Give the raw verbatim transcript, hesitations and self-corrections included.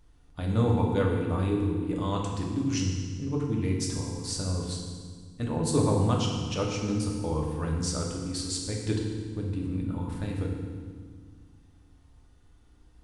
I know how very liable we are to delusion in what relates to ourselves, and also how much the judgments of our friends are to be suspected when given in our favor.